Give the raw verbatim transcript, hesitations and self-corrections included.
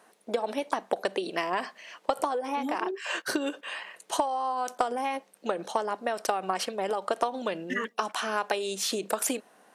ยอมให้ตัดปกตินะเพราะตอนแรกอ่ะคือพอตอนแรกเหมือนพอรับแมวจรมาใช่ไหมเราก็ต้องเหมือนเอาพาไปฉีดวัคซีน